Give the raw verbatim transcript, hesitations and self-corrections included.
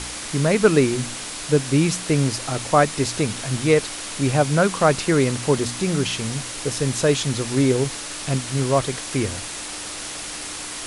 You may believe that these things are quite distinct, and yet we have no criterion for distinguishing the sensations of real and neurotic fear.